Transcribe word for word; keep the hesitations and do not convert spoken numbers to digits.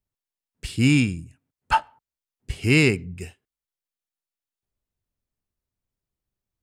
P, p, pig.